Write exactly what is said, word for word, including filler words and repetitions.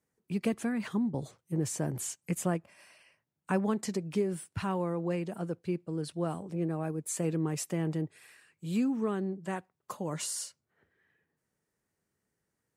you get very humble in a sense. It's like I wanted to give power away to other people as well. You know, I would say to my stand-in, you run that course